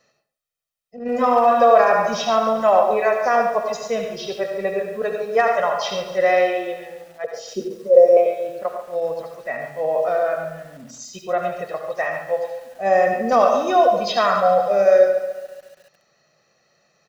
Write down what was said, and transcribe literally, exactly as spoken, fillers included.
No, allora diciamo no, in realtà è un po' più semplice perché le verdure grigliate no, ci metterei, mm, ci metterei troppo, troppo tempo, ehm, sicuramente troppo tempo. Eh, no, io diciamo, eh,